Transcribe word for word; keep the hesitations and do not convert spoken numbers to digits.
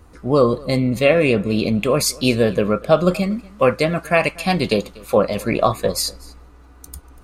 will invariably endorse either the Republican or Democratic candidate for every office.